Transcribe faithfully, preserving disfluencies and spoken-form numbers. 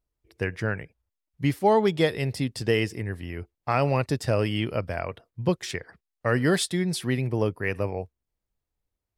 their journey. Before we get into today's interview, I want to tell you about Bookshare. Are your students reading below grade level?